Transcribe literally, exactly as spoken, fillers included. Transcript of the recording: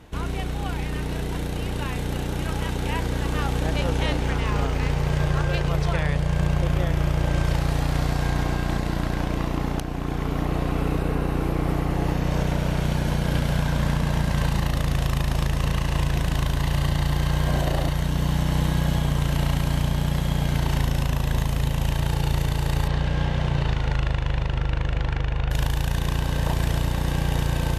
I'll get more, and I'm going to come to you guys, so if you don't have gas in the house, I'll take ten for now, okay? I'll take much, Karen. Take care.